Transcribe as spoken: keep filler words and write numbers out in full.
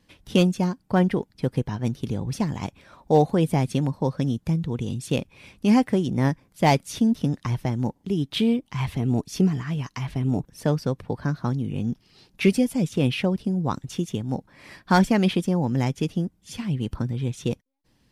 添加关注就可以把问题留下来，我会在节目后和你单独连线。你还可以呢在蜻蜓 F M、 荔枝 F M、 喜马拉雅 F M 搜索普康好女人，直接在线收听往期节目。好，下面时间我们来接听下一位朋友的热线。